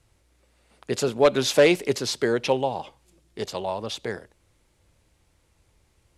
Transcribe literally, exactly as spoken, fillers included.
It says, what is faith? It's a spiritual law. It's a law of the Spirit.